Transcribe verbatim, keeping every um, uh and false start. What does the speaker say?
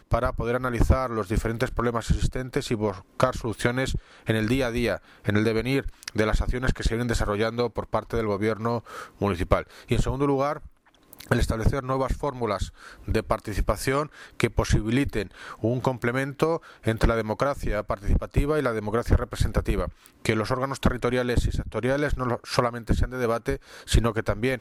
para poder analizar los diferentes problemas existentes y buscar soluciones en el día a día, en el devenir de las acciones que se vienen desarrollando por parte del gobierno municipal. Y en segundo lugar, el establecer nuevas fórmulas de participación que posibiliten un complemento entre la democracia participativa y la democracia representativa, que los órganos territoriales y sectoriales no solamente sean de debate, sino que también